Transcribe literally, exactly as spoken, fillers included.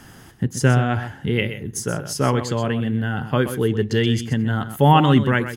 It's uh yeah, it's uh, so exciting, and uh, hopefully the D's can uh, finally break